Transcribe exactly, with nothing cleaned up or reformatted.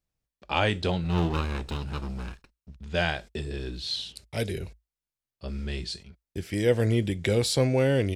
I don't know why I don't have a Mac. That is... I do. Amazing. If you ever need to go somewhere and